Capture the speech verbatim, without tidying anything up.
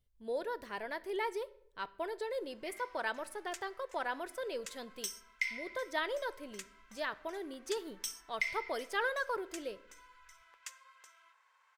ମୋର ଧାରଣା ଥିଲା ଯେ ଆପଣ ଜଣେ ନିବେଶ ପରାମର୍ଶଦାତାଙ୍କ ପରାମର୍ଶ ନେଉଛନ୍ତି। ମୁଁ ତ ଜାଣି ନଥିଲି ଯେ ଆପଣ ନିଜେ ହିଁ ଅର୍ଥ ପରିଚାଳନା କରୁଥିଲେ।